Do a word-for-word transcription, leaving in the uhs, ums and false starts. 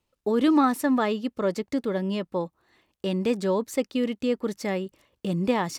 ഒരു മാസം വൈകി പ്രൊജക്റ്റ് തുടങ്ങിയപ്പോ എൻറെ ജോബ് സെക്യൂരിറ്റിയെക്കുറിച്ചായി എൻറെ ആശങ്ക.